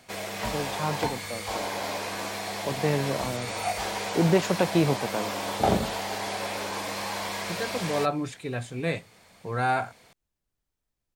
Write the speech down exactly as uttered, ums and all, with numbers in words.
ওদের সাহায্য করতে হবে। ওদের উদ্দেশ্যটা কি হতে পারে এটা তো বলা মুশকিল আসলে। ওরা